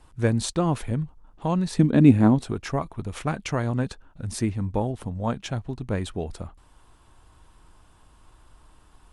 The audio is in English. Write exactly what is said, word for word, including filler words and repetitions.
Then starve him, harness him anyhow to a truck with a flat tray on it, and see him bowl from Whitechapel to Bayswater.